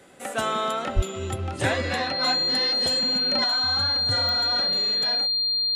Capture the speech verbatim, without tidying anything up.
Sai जलपत